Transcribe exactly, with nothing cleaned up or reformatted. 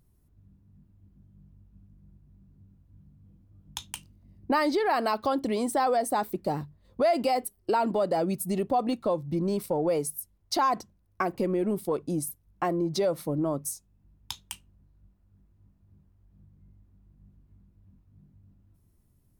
Nigeria na country inside West Africa wey get land border wit di Republic of Benin for west, Chad and Cameroon for east, and Niger for north.